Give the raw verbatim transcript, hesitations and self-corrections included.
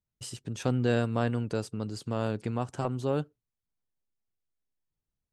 Ich bin schon der Meinung, dass man das mal gemacht haben soll.